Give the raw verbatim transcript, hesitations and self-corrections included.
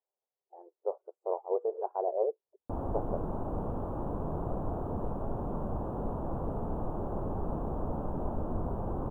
يعني تحفة بصراحة، وتسع حلقات تحفة.